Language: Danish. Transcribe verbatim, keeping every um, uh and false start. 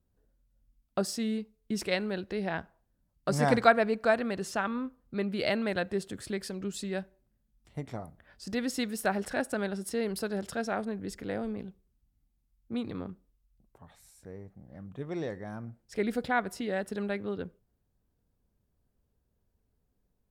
og sige, I skal anmelde det her. Og så ja. kan det godt være, at vi ikke gør det med det samme, men vi anmelder det stykke slik, som du siger. Helt klart. Så det vil sige, hvis der er halvtreds, der melder sig til, så er det halvtreds afsnit, vi skal lave, Emil. Minimum. For satan. Jamen, det vil jeg gerne. Skal jeg lige forklare, hvad ti er til dem, der ikke ved det?